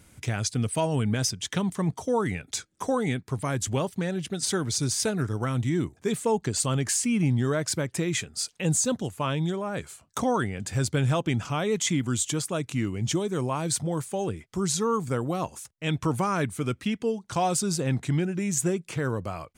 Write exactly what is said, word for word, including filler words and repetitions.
Cast and the following message come from Corient. Corient provides wealth management services centered around you. They focus on exceeding your expectations and simplifying your life. Corient has been helping high achievers just like you enjoy their lives more fully, preserve their wealth, and provide for the people, causes, and communities they care about.